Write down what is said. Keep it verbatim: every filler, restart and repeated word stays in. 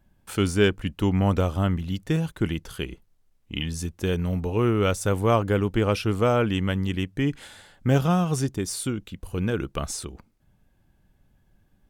faisaient plutôt mandarins militaires que lettrés. Ils étaient nombreux à savoir galoper à cheval et manier l'épée, mais rares étaient ceux qui prenaient le pinceau.